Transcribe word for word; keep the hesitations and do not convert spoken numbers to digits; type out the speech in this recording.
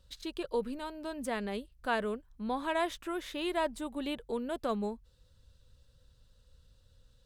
দেশটিকে অভিনন্দন জানাই, কারণ মহারাষ্ট্র সেই রাজ্যগুলির অন্যতম